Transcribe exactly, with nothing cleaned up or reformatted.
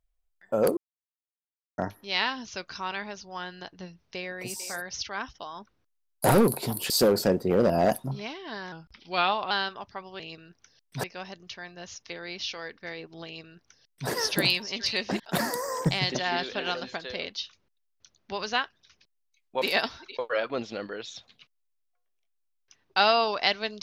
Oh. Yeah, so Connor has won the very first raffle. Oh, I'm just so excited to hear that. Yeah. Well, um, I'll probably like, go ahead and turn this very short, very lame stream into a video and uh, put it on the front too? page. What was that? What, yeah. what were Edwin's numbers? Oh, Edwin